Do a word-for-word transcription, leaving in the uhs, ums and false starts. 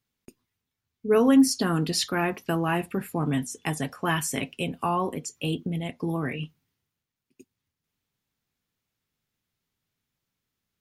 "Rolling Stone" described the live performance as a "classic in all its eight-minute glory".